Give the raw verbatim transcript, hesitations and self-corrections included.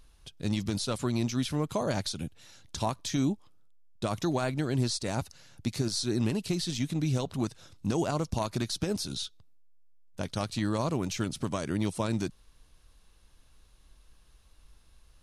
and you've been suffering injuries from a car accident, talk to Doctor Wagner and his staff, because in many cases you can be helped with no out-of-pocket expenses. In fact, talk to your auto insurance provider and you'll find that